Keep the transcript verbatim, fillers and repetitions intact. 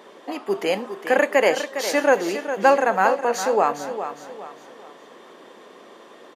i potent que requereix ser reduït del ramal pel seu amo.